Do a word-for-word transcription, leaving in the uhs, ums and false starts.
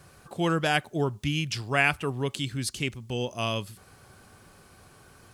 quarterback, or B, draft a rookie who's capable of